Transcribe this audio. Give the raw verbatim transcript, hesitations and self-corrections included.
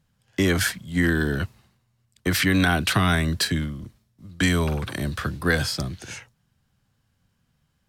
if you're if you're not trying to build and progress something.